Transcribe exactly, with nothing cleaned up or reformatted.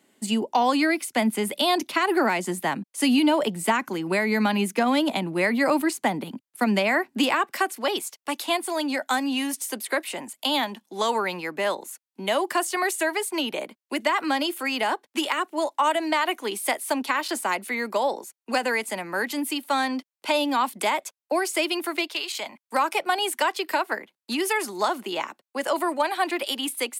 you all your expenses and categorizes them, so you know exactly where your money's going and where you're overspending. From there, the app cuts waste by canceling your unused subscriptions and lowering your bills. No customer service needed. With that money freed up, the app will automatically set some cash aside for your goals, whether it's an emergency fund, paying off debt, or saving for vacation. Rocket Money's got you covered. Users love the app, with over one hundred eighty-six